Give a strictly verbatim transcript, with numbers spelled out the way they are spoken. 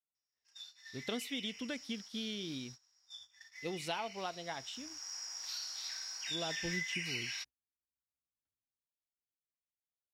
Eu transferi tudo aquilo que eu usava pro lado negativo pro lado positivo hoje.